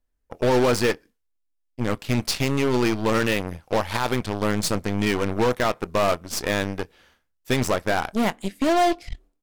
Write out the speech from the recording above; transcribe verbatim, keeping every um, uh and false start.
Or was it, you know, continually learning or having to learn something new and work out the bugs and things like that? Yeah, I feel like